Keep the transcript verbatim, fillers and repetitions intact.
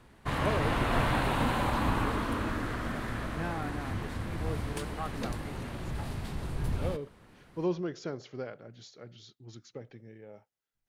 Oh, well, those make sense for that. I just, I just was expecting a, uh,